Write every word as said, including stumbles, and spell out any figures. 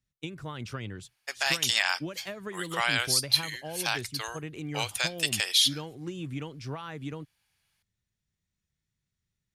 incline trainers, strength, whatever you're looking for. They have all of this. You put it in your home. You don't leave. You don't drive. You don't